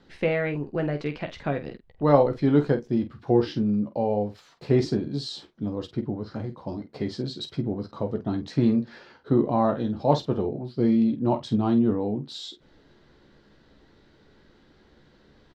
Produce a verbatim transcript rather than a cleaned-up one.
faring when they do catch COVID? Well, if you look at the proportion of cases, in other words, people with, I hate calling it cases, it's people with COVID nineteen who are in hospital, the naught to nine-year-olds